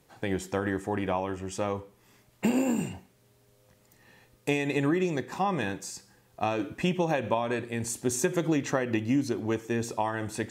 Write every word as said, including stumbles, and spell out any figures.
I think it was thirty or forty dollars or so. And in reading the comments, uh, people had bought it and specifically tried to use it with this R M six